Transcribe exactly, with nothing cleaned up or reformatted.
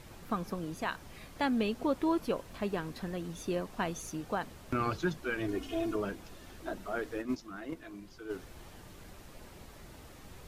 放松一下。但没过多久，他养成了一些坏习惯。I was just burning the candle at at both ends, mate, and sort of